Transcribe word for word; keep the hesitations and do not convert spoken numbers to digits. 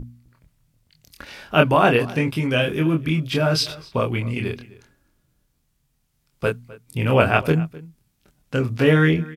I bought it thinking that it would be just what we needed. But you know what happened? The very